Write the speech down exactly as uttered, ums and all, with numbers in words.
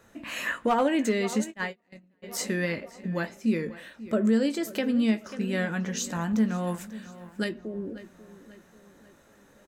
What I want to do is just dive into it with you, but really just giving you a clear understanding of like